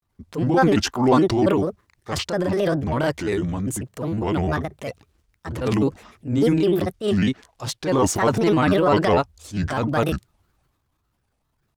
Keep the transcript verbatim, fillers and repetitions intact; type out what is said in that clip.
ತುಂಬಾ ಮೆಚ್ಕೊಳ್ಳುವಂಥವ್ರು ಕಷ್ಟದಲ್ಲಿರೋದು ನೋಡಕ್ಕೆ ಮನಸ್ಸಿಗೆ ತುಂಬಾ ನೋವಾಗತ್ತೆ. ಅದರಲ್ಲೂ ನೀವು ನಿಮ್ಮ ವೃತ್ತಿಯಲ್ಲಿ ಅಷ್ಟೆಲ್ಲ ಸಾಧನೆ ಮಾಡಿರುವಾಗ ಹೀಗಾಗಬಾರ್ದು.